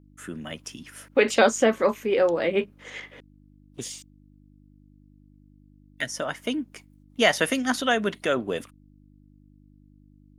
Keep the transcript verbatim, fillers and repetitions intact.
through my teeth. Which are several feet away. And so I think, yeah, so I think that's what I would go with.